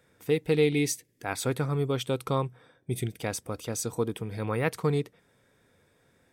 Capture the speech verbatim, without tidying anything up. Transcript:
فی پلیلیست در سایت هامی باش دات کام میتونید که از پادکست خودتون حمایت کنید